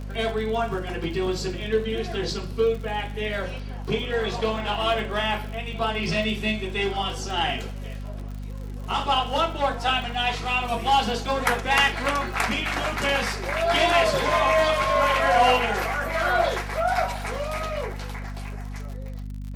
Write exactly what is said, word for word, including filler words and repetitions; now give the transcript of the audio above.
Everyone, we're going to be doing some interviews. There's some food back there. Peter is going to autograph anybody's anything that they want signed. How about one more time a nice round of applause? Let's go to the back room. Pete Lucas, Guinness World Record holder.